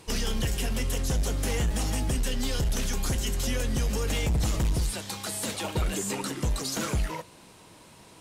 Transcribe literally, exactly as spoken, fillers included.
Olyan nekem, mint egy csatatér, mindannyian tudjuk, hogy itt ki a nyomorék. Húzzátok a szagyon, nem leszek a magamról.